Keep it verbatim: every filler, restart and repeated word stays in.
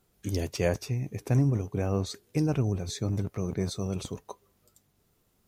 y H H están involucrados en la regulación del progreso del surco.